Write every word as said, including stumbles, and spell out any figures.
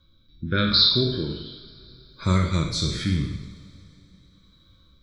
Bergskopos har hat så fin.